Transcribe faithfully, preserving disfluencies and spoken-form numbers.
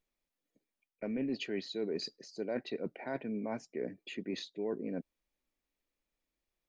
A military service selected a pattern masker to be stored in a